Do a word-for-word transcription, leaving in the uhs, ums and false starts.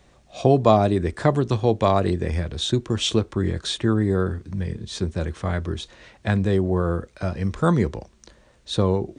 whole body. They covered the whole body. They had a super slippery exterior made of synthetic fibers, and they were uh, impermeable. So